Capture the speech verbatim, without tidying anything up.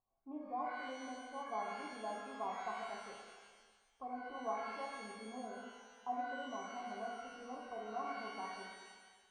मी gas सिलेंडरच्या वाजवी बिलाची वाट पाहत असे, परंतु वाढत्या किमतीमुळे अलीकडे माझ्या मनस्थितीवर परिणाम होत आहे.